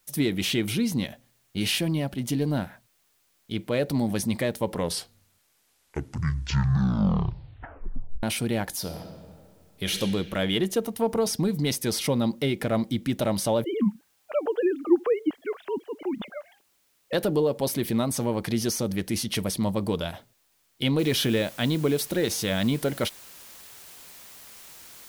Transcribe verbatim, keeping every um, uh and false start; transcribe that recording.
вещей в жизни еще не определена. И поэтому возникает вопрос. Определю нашу реакцию. И чтобы проверить этот вопрос, мы вместе с Шоном Эйкером и Питером Соловьем работали с группой из трехсот сотрудников. Это было после финансового кризиса две тысячи восьмого года. И мы решили, они были в стрессе, они только что